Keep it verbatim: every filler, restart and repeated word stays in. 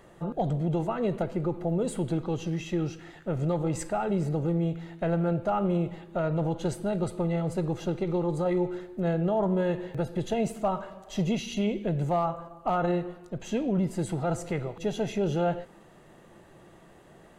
Odbudowanie takiego pomysłu, tylko oczywiście już w nowej skali, z nowymi elementami nowoczesnego, spełniającego wszelkiego rodzaju normy bezpieczeństwa, trzydzieści dwa ary przy ulicy Sucharskiego. Cieszę się, że